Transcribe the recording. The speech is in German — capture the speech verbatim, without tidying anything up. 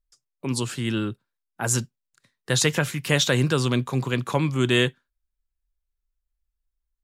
und so viel, also da steckt halt viel Cash dahinter, so wenn ein Konkurrent kommen würde,